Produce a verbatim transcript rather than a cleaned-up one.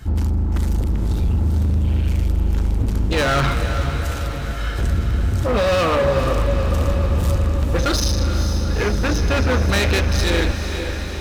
Yeah. Uh, is this, is this, does it make it to